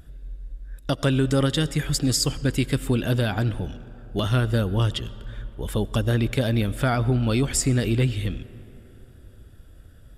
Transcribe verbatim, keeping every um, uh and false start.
أقل درجات حسن الصحبة كف الأذى عنهم، وهذا واجب، وفوق ذلك أن ينفعهم ويحسن إليهم.